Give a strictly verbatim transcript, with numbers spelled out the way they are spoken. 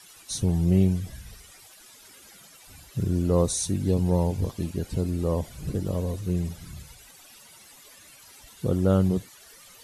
سمین لا سیما بقیت الله فی الارضین و لعنت